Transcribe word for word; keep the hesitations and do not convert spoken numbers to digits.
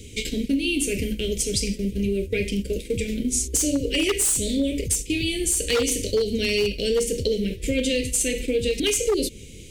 a company. It's like an outsourcing company. We're writing code for Germans. So I had some work experience. I listed all of my I listed all of my projects, side projects. My C V was